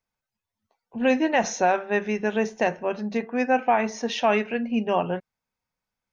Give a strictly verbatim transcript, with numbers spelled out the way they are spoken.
Flwyddyn nesaf fe fydd yr Eisteddfod yn digwydd ar faes y Sioe Frenhinol yn